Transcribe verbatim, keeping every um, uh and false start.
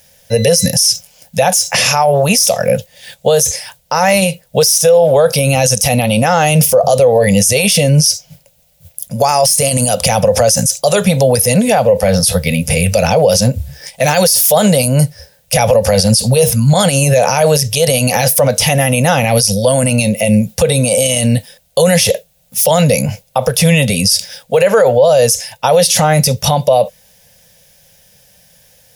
the business. That's how we started. Was I was still working as a ten ninety-nine for other organizations while standing up Capital Presence. Other people within Capital Presence were getting paid, but I wasn't. And I was funding Capital Presence with money that I was getting as from a ten ninety-nine. I was loaning and, and putting in ownership, funding, opportunities, whatever it was. I was trying to pump up